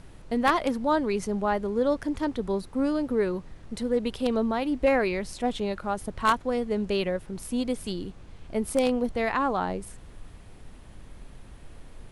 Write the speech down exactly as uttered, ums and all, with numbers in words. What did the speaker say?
And that is one reason why the little contemptibles grew and grew until they became a mighty barrier stretching across the pathway of the invader from sea to sea, and saying with their allies,